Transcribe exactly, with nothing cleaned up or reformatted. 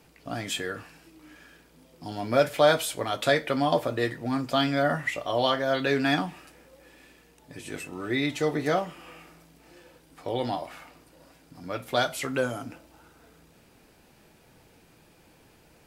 things here. On my mud flaps, when I taped them off, I did one thing there. So all I got to do now is just reach over here, pull them off. My mud flaps are done.